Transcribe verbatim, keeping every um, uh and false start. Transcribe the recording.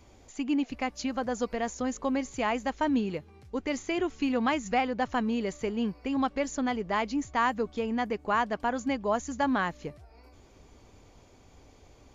significativa das operações comerciais da família. O terceiro filho mais velho da família, Selim, tem uma personalidade instável que é inadequada para os negócios da máfia.